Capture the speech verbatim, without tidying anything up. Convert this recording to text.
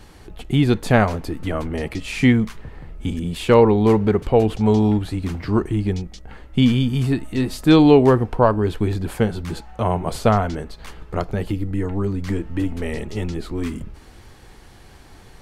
he's a talented young man. Could shoot. He, he showed a little bit of post moves. He can dri he can he, he he it's still a little work in progress with his defensive um, assignments, but I think he could be a really good big man in this league.